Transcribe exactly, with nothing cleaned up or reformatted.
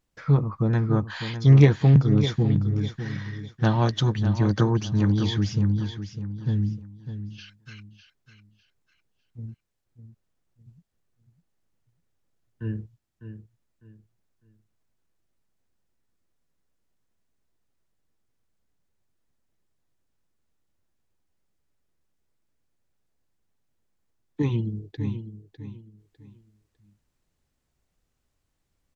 特和那个音乐风格出名的，然后作品就都挺有艺术性的。嗯嗯嗯嗯嗯嗯对对对对。